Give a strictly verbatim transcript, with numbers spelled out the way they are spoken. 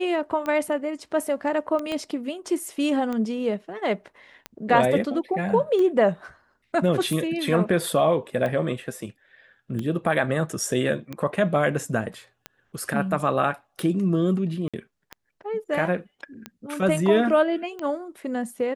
a conversa dele, tipo assim, o cara comia acho que vinte esfirra num dia. Falei, é, Aí gasta é tudo com complicado. comida. Não é Não, tinha, tinha um possível. pessoal que era realmente assim. No dia do pagamento, você ia em qualquer bar da cidade. Os caras Sim. estavam lá queimando o dinheiro. Pois O é, cara não tem fazia. controle nenhum financeiro.